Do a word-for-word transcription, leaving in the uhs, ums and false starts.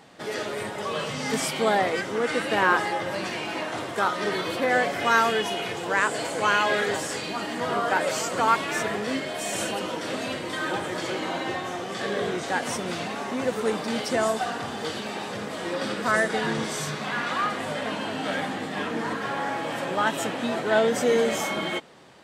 display. Look at that. We've got little carrot flowers and wrapped flowers. We've got stalks and leeks. And then we've got some beautifully detailed carvings. Lots of beet roses.